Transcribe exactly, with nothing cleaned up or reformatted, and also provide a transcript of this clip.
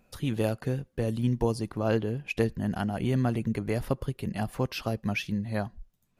Triwerke Berlin-Borsigwalde stellten in einer ehemaligen Gewehrfabrik in Erfurt Schreibmaschinen her.